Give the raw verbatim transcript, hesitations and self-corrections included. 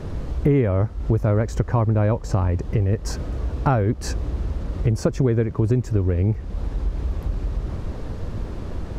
air with our extra carbon dioxide in it out in such a way that it goes into the ring,